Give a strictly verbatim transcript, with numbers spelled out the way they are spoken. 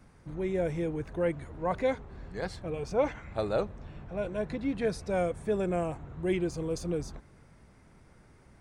We are here with Greg Rucker. Yes. Hello, sir. Hello. Hello. Now, could you just uh, fill in our readers and listeners